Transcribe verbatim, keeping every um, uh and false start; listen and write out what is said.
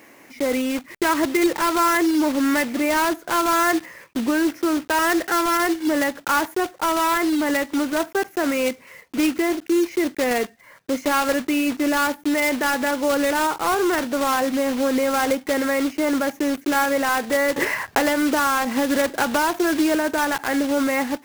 शरीफ, शाहदिल अवान, मोहम्मद रियाज अवान, गुल सुल्तान अवान, मलक आसफ अवान, मलक मुजफ्फर समेत दीगर की शिरकत। मशावरती इजलास में दादा गोलड़ा और मर्दवाल में होने वाले कन्वेंशन बसिलसिला विलादत अलमदार हजरत अब्बास रज़ी अल्लाह ताला अन्हु में